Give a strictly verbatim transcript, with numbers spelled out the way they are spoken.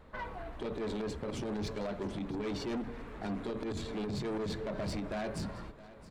totes les persones que la constitueixen, amb totes les seues capacitats